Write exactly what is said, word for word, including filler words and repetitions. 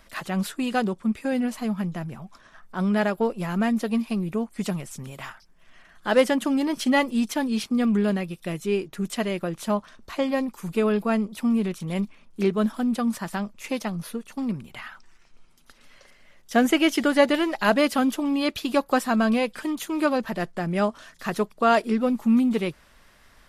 가장 수위가 높은 표현을 사용한다며 악랄하고 야만적인 행위로 규정했습니다. 아베 전 총리는 지난 이천이십 년 물러나기까지 두 차례에 걸쳐 팔 년 구 개월간 총리를 지낸 일본 헌정사상 최장수 총리입니다. 전 세계 지도자들은 아베 전 총리의 피격과 사망에 큰 충격을 받았다며 가족과 일본 국민들에게